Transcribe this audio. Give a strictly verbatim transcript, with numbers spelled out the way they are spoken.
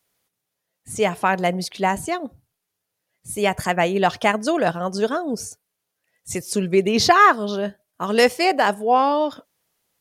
C'est à faire de la musculation. C'est à travailler leur cardio, leur endurance. C'est de soulever des charges. Alors, le fait d'avoir